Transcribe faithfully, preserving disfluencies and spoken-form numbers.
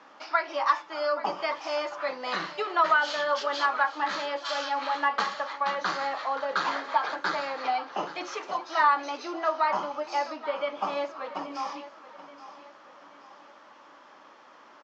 Right here, I still get that hairspray, man. You know I love when I rock my hairspray and when I got the fresh red, all the dudes got the stare, man. The chicks so fly, man. You know I do it every day. That hairspray, you know we.